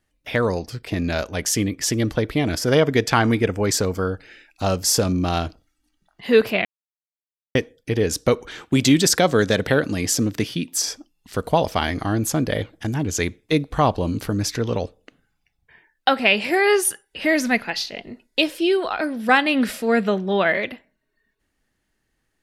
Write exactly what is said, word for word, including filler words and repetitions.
Harold can uh, like sing, sing and play piano. So they have a good time. We get a voiceover of some... Uh, Who cares? It It is. But we do discover that apparently some of the heats for qualifying are on Sunday. And that is a big problem for Mister Little. Okay, here's here's my question. If you are running for the Lord,